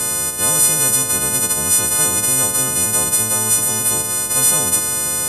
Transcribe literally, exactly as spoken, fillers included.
然后现在就觉得那个同事他有一天要跟领导签公司工作，那像我